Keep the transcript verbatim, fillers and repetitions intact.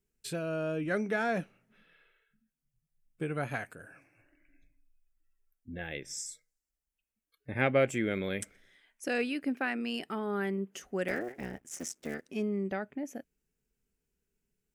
This uh, young guy, bit of a hacker. Nice. And how about you, Emily? So you can find me on Twitter at Sister in Darkness.